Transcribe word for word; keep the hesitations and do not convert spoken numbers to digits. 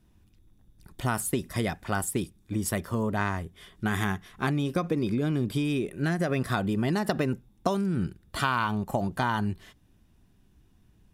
พลาสติกขยะพลาสติกรีไซเคิลได้นะฮะอันนี้ก็เป็นอีกเรื่องนึงที่น่าจะเป็นข่าวดีไหมน่าจะเป็นต้นทางของการ